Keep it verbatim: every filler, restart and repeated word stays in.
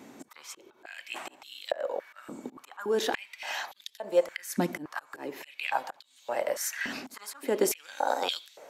die die die uh, die ouers uit om te kan weet is my kind okay vir die ouderdom waar hy is. So dis ook vir jou te sê, oh, jou